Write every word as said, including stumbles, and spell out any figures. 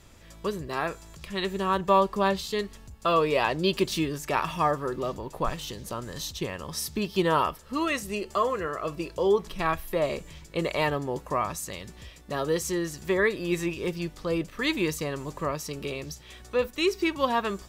Wasn't that kind of an oddball question? Oh yeah, Nikachu's got Harvard level questions on this channel. Speaking of, who is the owner of the old cafe in Animal Crossing? Now this is very easy if you played previous Animal Crossing games, but if these people haven't